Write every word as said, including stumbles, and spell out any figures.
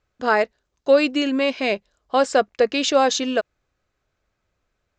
भायर कोई दिल में है हो सप्तकी शो आशिल्लो.